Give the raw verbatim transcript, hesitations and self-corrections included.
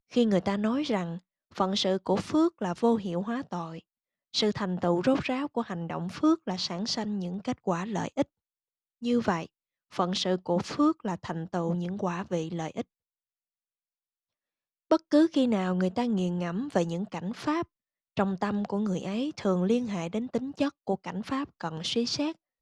Khi người ta nói rằng phận sự của phước là vô hiệu hóa tội, sự thành tựu rốt ráo của hành động phước là sản sanh những kết quả lợi ích. Như vậy, phận sự của phước là thành tựu những quả vị lợi ích. Bất cứ khi nào người ta nghiền ngẫm về những cảnh pháp, trong tâm của người ấy thường liên hệ đến tính chất của cảnh pháp cần suy xét